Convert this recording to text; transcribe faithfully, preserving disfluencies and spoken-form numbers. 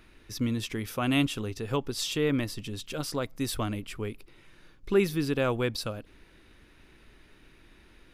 this ministry financially to help us share messages just like this one each week, please visit our website